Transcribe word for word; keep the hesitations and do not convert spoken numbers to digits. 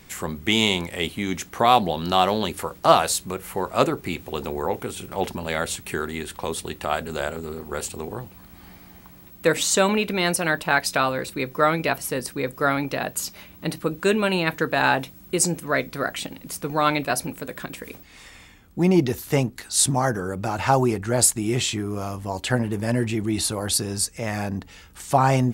from being a huge problem, not only for us, but for other people in the world, because ultimately our security is closely tied to that of the rest of the world. There's so many demands on our tax dollars. We have growing deficits, we have growing debts, and to put good money after bad isn't the right direction. It's the wrong investment for the country. We need to think smarter about how we address the issue of alternative energy resources and find